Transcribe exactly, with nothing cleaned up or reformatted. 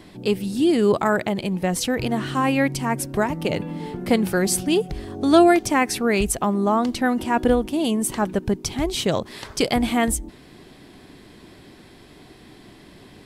if you are an investor in a higher tax bracket. Conversely, lower tax rates on long-term capital gains have the potential to enhance